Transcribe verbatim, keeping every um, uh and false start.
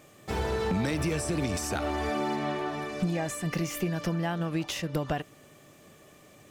Medija servisa. Ja sam Kristina Tomljanović, dobar